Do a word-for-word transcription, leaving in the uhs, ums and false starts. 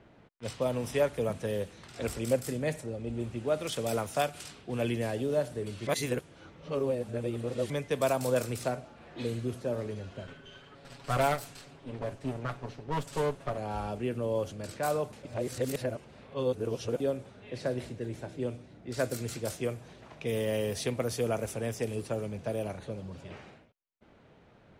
Les puedo anunciar que durante el primer trimestre de dos mil veinticuatro se va a lanzar una línea de ayudas de veinticuatro millones para modernizar la industria agroalimentaria, para invertir más, por supuesto, para abrir nuevos mercados, todo de esa digitalización y esa tecnificación que siempre ha sido la referencia en la industria agroalimentaria de la región de Murcia.